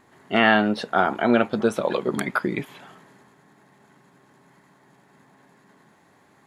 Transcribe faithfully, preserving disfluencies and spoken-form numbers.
And um, I'm going to put this all over my crease.